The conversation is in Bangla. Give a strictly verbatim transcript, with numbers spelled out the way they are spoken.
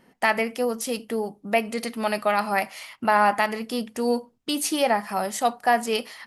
তাদেরকে হচ্ছে একটু ব্যাকডেটেড মনে করা হয়, বা তাদেরকে একটু পিছিয়ে রাখা হয় সব কাজে।